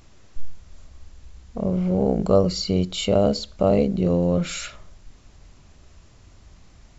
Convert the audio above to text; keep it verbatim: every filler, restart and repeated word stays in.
в угол сейчас пойдешь